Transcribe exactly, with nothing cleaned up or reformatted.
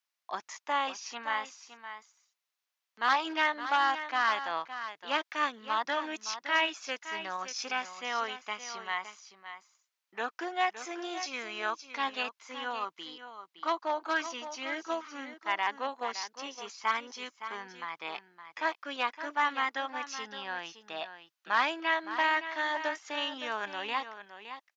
お伝えします。マイナンバーカード夜間窓口開設のお知らせをいたします。ろくがつにじゅうよっか月曜日、ごごごじじゅうごふんからごごしちじさんじゅっぷんまで、各役場窓口において、マイナンバーカード専用の夜